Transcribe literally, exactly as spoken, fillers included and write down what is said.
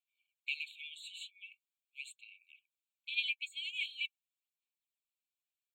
el famosísimo West Ender. En el episodio de hoy